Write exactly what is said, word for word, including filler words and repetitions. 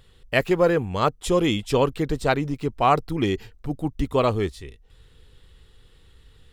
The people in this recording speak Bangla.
একেবারে মাঝচরেই চর কেটে চারিদিকে পাড় তুলে পুকুরটি করা হয়েছে